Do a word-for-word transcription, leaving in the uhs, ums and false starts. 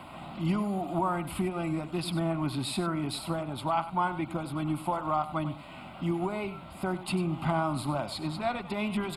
you weren't feeling that this man was a serious threat as Rahman, because when you fought Rahman, you weighed thirteen pounds less. Is that a dangerous